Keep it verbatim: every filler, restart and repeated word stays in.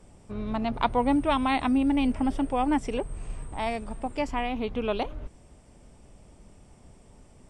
মানে প্ৰগ্ৰেমটো আমাৰ আমি মানে ইনফৰমেশ্যন পোৱাও নাছিলোঁ ঘপককৈ ছাৰে হেৰিটো ল'লে